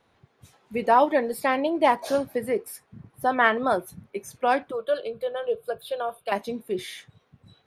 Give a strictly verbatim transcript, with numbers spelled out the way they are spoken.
Without understanding the actual physics, some animals exploit total internal reflection of catching fish.